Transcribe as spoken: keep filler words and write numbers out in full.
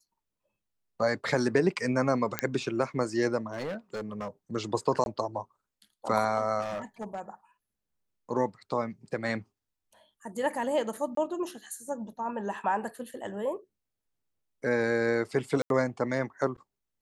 طيب خلي بالك ان انا ما بحبش اللحمه زياده معايا لان انا مش بستطعم طعمها. ف هات ربع بقى. ربع طيب تمام. هديلك عليها اضافات برضو مش هتحسسك بطعم اللحمه. عندك فلفل الوان؟ آه فلفل الوان تمام حلو.